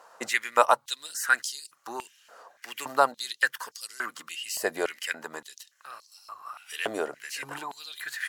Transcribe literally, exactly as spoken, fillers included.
cebime attı mı sanki bu budumdan bir et koparır gibi hissediyorum kendime dedi. Allah Allah. Veremiyorum dedi. Cemile o kadar kötü bir